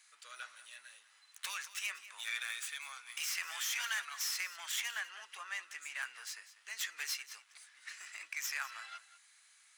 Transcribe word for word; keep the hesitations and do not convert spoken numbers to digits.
toda la mañana. Y, todo el tiempo. Y agradecemos. De, y se emocionan, no. se emocionan mutuamente mirándose. Dense un besito. Que se aman.